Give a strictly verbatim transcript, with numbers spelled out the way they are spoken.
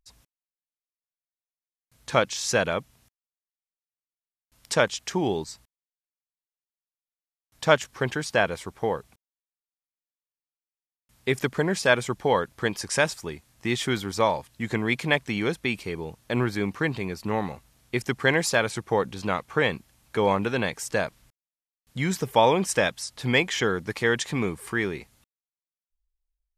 touch setup, touch tools, touch printer status report. If the printer status report prints successfully, the issue is resolved. You can reconnect the U S B cable and resume printing as normal. If the printer status report does not print, go on to the next step. Use the following steps to make sure the carriage can move freely.